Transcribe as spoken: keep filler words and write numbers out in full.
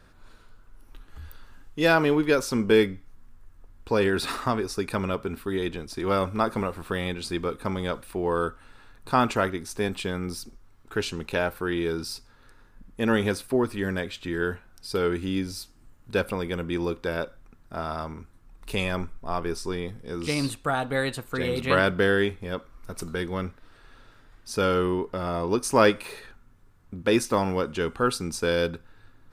Yeah, I mean, we've got some big players obviously coming up in free agency. Well, not coming up for free agency, but coming up for contract extensions. Christian McCaffrey is entering his fourth year next year, so he's definitely going to be looked at. Um, Cam, obviously, is James Bradbury's a free James agent. James Bradbury, yep, that's a big one. So uh, looks like, based on what Joe Person said,